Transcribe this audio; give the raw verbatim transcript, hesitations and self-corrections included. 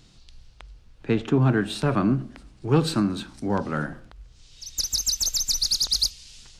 Page two hundred seven, Wilson's Warbler.